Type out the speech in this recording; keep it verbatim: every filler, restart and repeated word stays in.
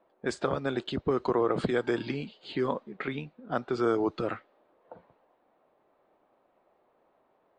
Estaba en el equipo de coreografía de Lee Hyo-ri antes de debutar.